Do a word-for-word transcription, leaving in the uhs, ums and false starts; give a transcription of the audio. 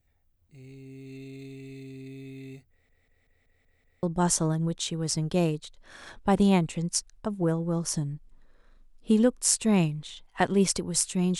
bustle in which she was engaged by the entrance of Will Wilson. He looked strange, at least it was strange